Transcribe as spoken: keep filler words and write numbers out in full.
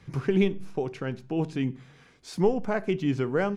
brilliant for transporting small packages around